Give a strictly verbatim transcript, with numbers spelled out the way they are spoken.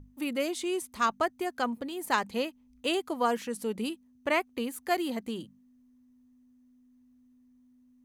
વિદેશી સ્થાપત્ય કંપની સાથે એક વર્ષ સુધી પ્રેક્ટિસ કરી હતી.